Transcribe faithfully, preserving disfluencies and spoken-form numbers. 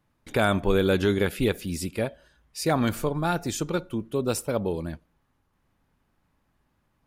Nel campo della geografia fisica siamo informati soprattutto da Strabone.